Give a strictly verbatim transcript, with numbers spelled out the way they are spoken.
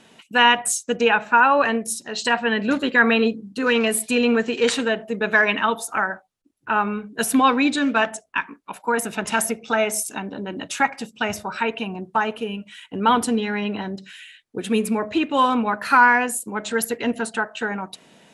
that the D A V and uh, Stefan and Ludwig are mainly doing is dealing with the issue that the Bavarian Alps are um, a small region, but um, of course a fantastic place and, and an attractive place for hiking and biking and mountaineering, and which means more people, more cars, more touristic infrastructure, and